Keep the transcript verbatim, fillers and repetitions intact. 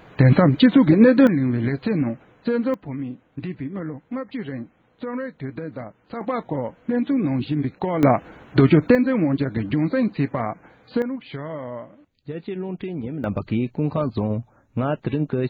Dentam Chisuki Netherling will let no, Senzo Pumi, D P Melo, Mapjuring, Zonre to Deda, Tabako, Lentu non Shimbicola, Dojo Tenzen Wonjak Johnson Tipa, Senuk Shaw. Jaji Lontin Yim Nabaki, Kunkazon, Nga Trinka